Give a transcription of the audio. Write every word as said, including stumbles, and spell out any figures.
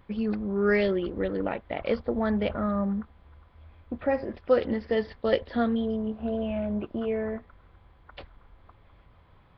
he really, really liked that. It's the one that um you press his foot and it says foot, tummy, hand, ear.